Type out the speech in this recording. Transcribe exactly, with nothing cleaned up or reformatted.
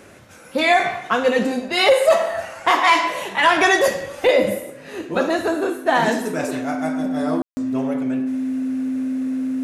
Here, I'm gonna do this, and I'm gonna do this. Well, but this is the stance. This is the best thing. I, I, I, I